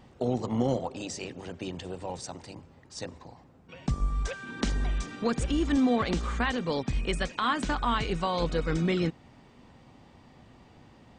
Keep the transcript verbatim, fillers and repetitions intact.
all the more easy it would have been to evolve something simple. What's even more incredible is that as the eye evolved over millions